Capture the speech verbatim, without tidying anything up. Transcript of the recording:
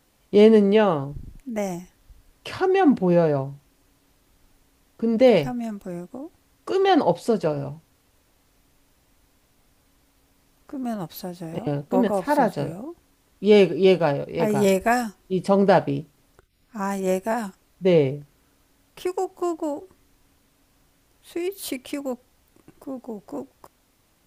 얘는요, 네. 켜면 보여요. 근데 켜면 보이고, 끄면 없어져요. 끄면 없어져요. 예, 끄면 뭐가 사라져요. 없어져요? 얘, 얘가요, 아, 얘가. 얘가? 이 정답이. 아, 얘가 네. 켜고 끄고, 스위치 켜고 끄고, 끄고.